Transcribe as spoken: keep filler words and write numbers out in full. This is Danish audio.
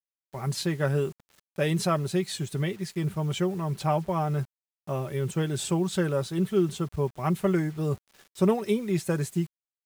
brandsikkerhed. Der indsamles ikke systematiske informationer om tagbrande og eventuelle solcellers indflydelse på brandforløbet, så nogen egentlig statistik